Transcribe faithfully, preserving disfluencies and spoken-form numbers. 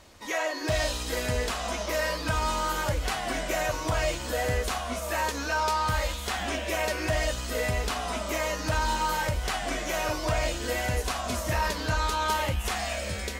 Get lifted, we get light, we get weightless, we satellites. We get lifted, we get light, we get weightless, we satellites.